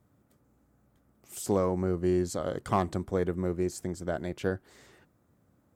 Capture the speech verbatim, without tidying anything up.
slow movies, uh, contemplative movies, things of that nature.